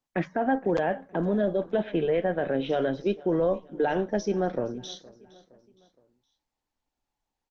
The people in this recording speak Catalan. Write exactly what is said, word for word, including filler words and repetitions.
Està decorat amb una doble filera de rajoles bicolor blanques i marrons.